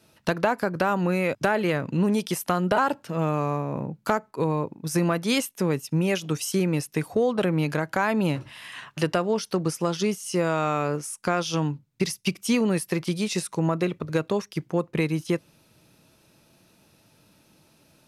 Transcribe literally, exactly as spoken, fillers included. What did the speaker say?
Тогда, когда мы дали ну, некий стандарт, как взаимодействовать между всеми стейкхолдерами, игроками, для того, чтобы сложить, скажем, перспективную стратегическую модель подготовки под приоритет.